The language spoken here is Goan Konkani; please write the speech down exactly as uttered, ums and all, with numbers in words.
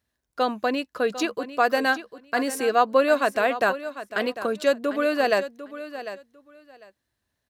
कंपनी खंयचीं उत्पादनां आनी सेवा बऱ्यो हाताळटा आनी खंयच्यो दुबळ्यो जाल्यात.